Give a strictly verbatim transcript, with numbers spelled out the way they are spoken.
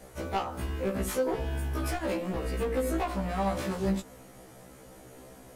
이렇게 쓰고 또 책을 읽는 거지. 이렇게 쓰다 보면 결국엔